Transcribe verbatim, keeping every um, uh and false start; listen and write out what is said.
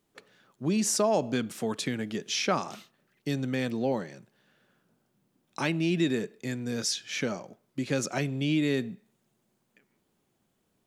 We saw Bib Fortuna get shot in The Mandalorian. I needed it in this show because I needed